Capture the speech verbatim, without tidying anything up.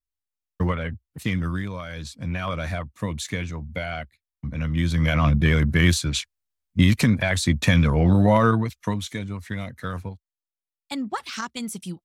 what I came to realize, and now that I have Probe Schedule back and I'm using that on a daily basis, you can actually tend to overwater with Probe Schedule if you're not careful. And what happens if you